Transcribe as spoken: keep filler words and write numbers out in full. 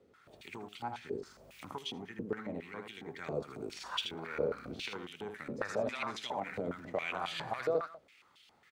It all clashes. Unfortunately, we didn't bring any regular guitars with us to uh, show you the difference. So I just got one of them right now.